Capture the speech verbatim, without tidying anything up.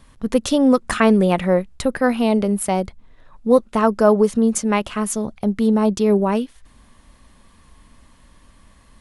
But the king looked kindly at her, took her hand and said, "Wilt thou go with me to my castle and be my dear wife?"